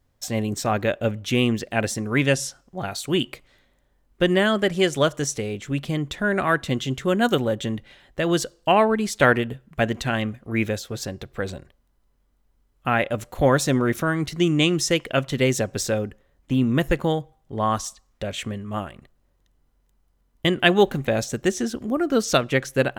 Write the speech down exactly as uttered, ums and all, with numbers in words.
fascinating saga of James Addison Revis last week. But now that he has left the stage, we can turn our attention to another legend that was already started by the time Revis was sent to prison. I, of course, am referring to the namesake of today's episode, the mythical Lost Dutchman Mine. And I will confess that this is one of those subjects that